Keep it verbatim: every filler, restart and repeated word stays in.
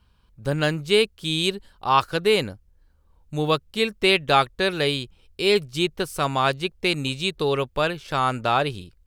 धनंजय कीर आखदे न, मुवक्किल ते डाक्टर लेई एह् जित्त समाजिक ते निजी तौर पर शानदार ही।